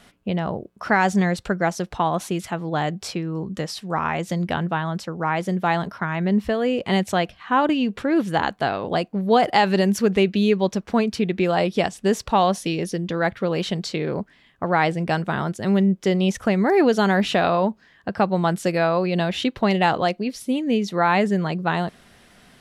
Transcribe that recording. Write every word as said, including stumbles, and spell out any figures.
you know, Krasner's progressive policies have led to this rise in gun violence or rise in violent crime in Philly. And it's like, how do you prove that, though? Like, what evidence would they be able to point to to be like, yes, this policy is in direct relation to a rise in gun violence? And when Denise Clay Murray was on our show a couple months ago, you know, she pointed out, like, we've seen these rise in like violent